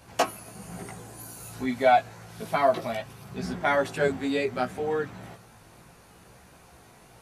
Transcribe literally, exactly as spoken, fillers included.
we've got the power plant. This is a Power Stroke V eight by Ford.